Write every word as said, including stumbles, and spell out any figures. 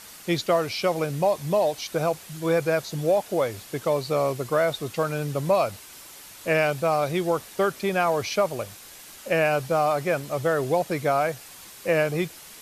he started shoveling mulch to help. We had to have some walkways because uh, the grass was turning into mud. And uh, he worked thirteen hours shoveling. And uh, again, a very wealthy guy. And he